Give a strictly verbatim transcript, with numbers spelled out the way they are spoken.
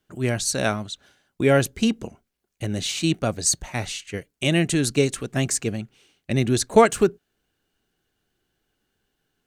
We ourselves, we are his people and the sheep of his pasture. Enter into his gates with thanksgiving and into his courts with